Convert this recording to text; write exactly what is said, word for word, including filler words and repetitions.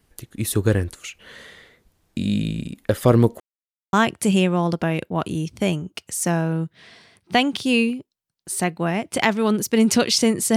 Isso eu garanto-vos. E a forma como... I'd like to hear all about what you think. So, thank you, Segue, to everyone that's been in touch since